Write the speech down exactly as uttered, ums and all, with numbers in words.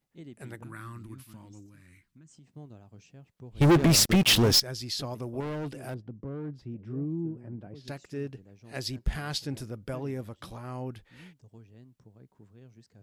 and the ground would fall away. He would be speechless as he saw the world, as the birds he drew and dissected, as he passed into the belly of a cloud.